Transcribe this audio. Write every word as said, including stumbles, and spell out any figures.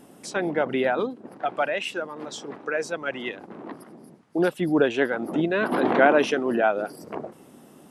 Sant Gabriel apareix davant la sorpresa Maria, una figura gegantina encara agenollada.